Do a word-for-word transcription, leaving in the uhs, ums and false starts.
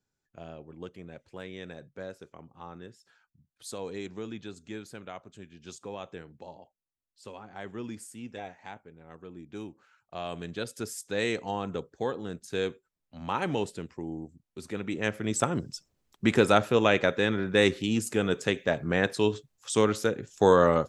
Uh, we're looking at play-in at best, if I'm honest. So it really just gives him the opportunity to just go out there and ball. So I, I really see that happen, and I really do. Um, and just to stay on the Portland tip, my most improved was going to be Anthony Simons, because I feel like at the end of the day, he's going to take that mantle sort of set for uh,